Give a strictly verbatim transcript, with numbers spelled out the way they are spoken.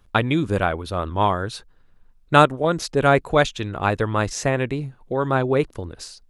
I knew that I was on Mars. Not once did I question either my sanity or my wakefulness.